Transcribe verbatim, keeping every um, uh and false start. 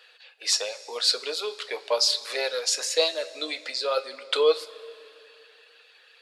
Isso é ouro sobre azul, porque eu posso ver essa cena no episódio no todo